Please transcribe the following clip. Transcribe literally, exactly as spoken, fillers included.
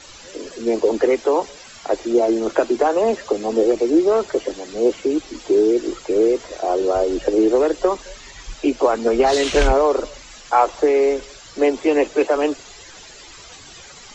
Y en concreto, aquí hay unos capitanes con nombres y apellidos, que son Messi, Piqué, Busquets, Alba y Sergi Roberto, y cuando ya el entrenador hace mención expresamente